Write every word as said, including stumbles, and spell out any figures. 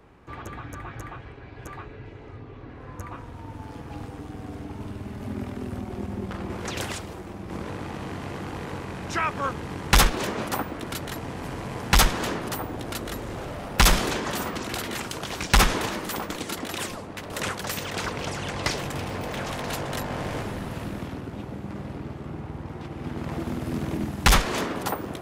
Chopper!